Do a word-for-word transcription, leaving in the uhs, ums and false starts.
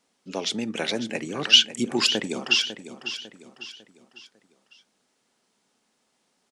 dels membres anteriors i posteriors.